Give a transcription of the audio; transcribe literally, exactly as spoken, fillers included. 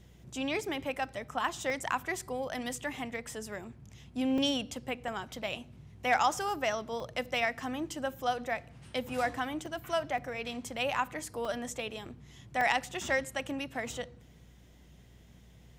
Juniors may pick up their class shirts after school in Mister Hendricks' room. You need to pick them up today. They are also available if they are coming to the float de- if you are coming to the float decorating today after school in the stadium. There are extra shirts that can be purchased